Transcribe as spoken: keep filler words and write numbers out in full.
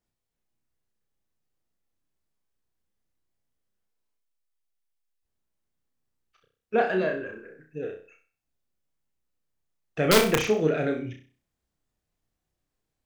لا لا لا, لا. تمام، ده شغل انا.